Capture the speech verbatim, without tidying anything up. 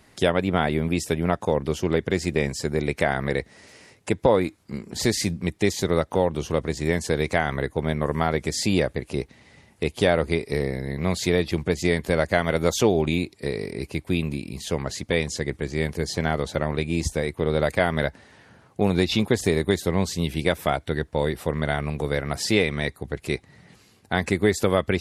chiama Di Maio in vista di un accordo sulle presidenze delle Camere, che poi se si mettessero d'accordo sulla presidenza delle Camere, come è normale che sia, perché è chiaro che eh, non si elegge un Presidente della Camera da soli eh, e che quindi insomma si pensa che il Presidente del Senato sarà un leghista e quello della Camera uno dei cinque Stelle, questo non significa affatto che poi formeranno un governo assieme, ecco perché anche questo va precisato.